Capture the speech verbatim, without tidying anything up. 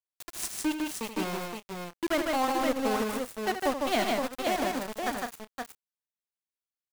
He went on with more.